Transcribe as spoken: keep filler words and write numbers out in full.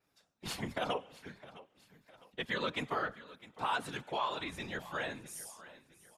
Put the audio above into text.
You know, if you're looking for positive qualities in your friends,